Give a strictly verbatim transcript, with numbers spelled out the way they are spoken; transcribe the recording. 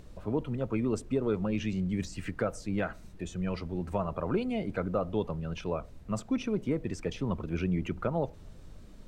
И вот у меня появилась первая в моей жизни диверсификация. То есть у меня уже было два направления, и когда Dota мне начала наскучивать, я перескочил на продвижение YouTube-каналов.